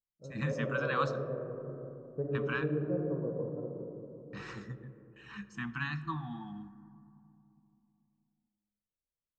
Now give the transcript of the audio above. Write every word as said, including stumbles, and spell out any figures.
Sí, siempre se negocia. Siempre, Pequeñitas con propósito. siempre es como,